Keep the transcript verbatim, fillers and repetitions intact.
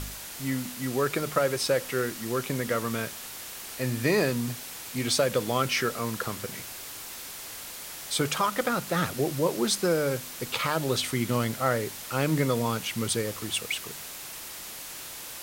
you you work in the private sector, you work in the government, and then you decide to launch your own company. So talk about that. What what was the, the catalyst for you going, all right, I'm going to launch Mosaic Resource Group?